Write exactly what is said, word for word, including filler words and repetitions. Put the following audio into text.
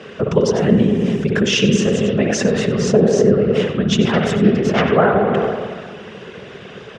applauds her knee because she says it makes her feel so silly when she has to do this out loud.